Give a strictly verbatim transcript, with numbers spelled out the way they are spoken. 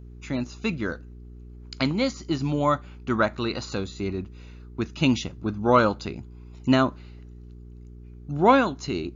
transfigure. And this is more directly associated with kingship, with royalty. Now, royalty